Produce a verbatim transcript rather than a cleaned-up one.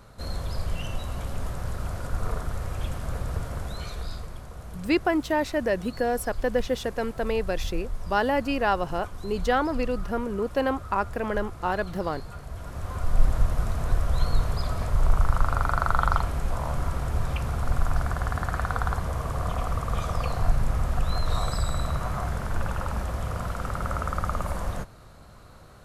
द्विपञ्चाशदधिक सप्तदशशतं तमे वर्षे बालाजीरावः निजामविरुद्धं नूतनम् आक्रमणम् आरब्धवान्।